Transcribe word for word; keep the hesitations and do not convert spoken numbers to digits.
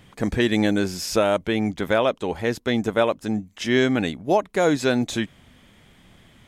competing and is uh, being developed or has been developed in Germany. What goes into